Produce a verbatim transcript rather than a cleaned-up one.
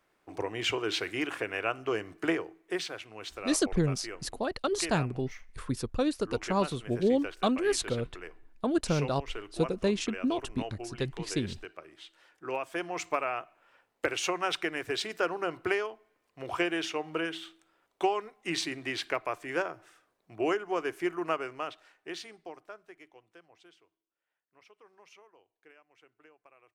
This appearance is quite understandable if we suppose that the trousers were worn under a skirt and were turned up so that they should not be accidentally seen. Personas que necesitan un empleo, mujeres, hombres, con y sin discapacidad. Vuelvo a decirlo una vez más, es importante que contemos eso. Nosotros no solo creamos empleo para las